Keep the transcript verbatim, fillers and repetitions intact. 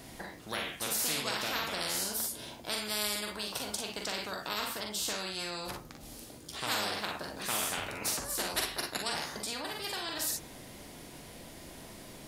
Right, to see what happens, and then we can take the diaper off and show you how, how it happens. How it happens. So, what, do you want to be the one to...